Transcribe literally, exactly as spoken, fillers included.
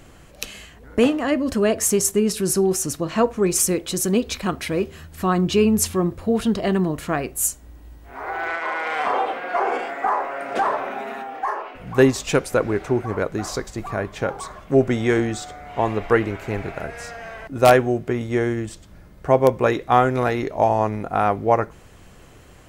Being able to access these resources will help researchers in each country find genes for important animal traits. These chips that we're talking about, these sixty K chips, will be used on the breeding candidates. They will be used probably only on uh, what are